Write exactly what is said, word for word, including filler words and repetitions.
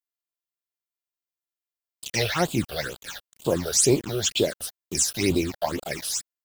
A hockey player from the Saint Louis Jets is skating on ice.